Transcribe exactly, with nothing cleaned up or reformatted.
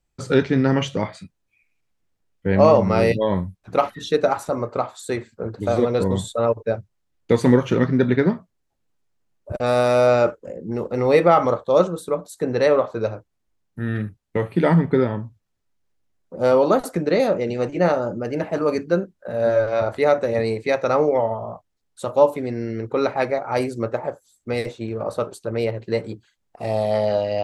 بس قالت لي انها مشط احسن. فاهمني اه، ما هي الموضوع. تروح في الشتاء احسن ما تروح في الصيف، انت فاهم، بالظبط اجازه اه. نص سنه وبتاع. انت اصلا ما رحتش الاماكن دي قبل كده؟ آه نو- نويبع ما رحتهاش، بس رحت اسكندريه ورحت دهب. امم طب احكي لي عنهم كده يا عم. آه والله اسكندريه يعني مدينه مدينه حلوه جدا، آه فيها ت- يعني فيها تنوع ثقافي من من كل حاجه. عايز متاحف ماشي، اثار اسلاميه هتلاقي، آه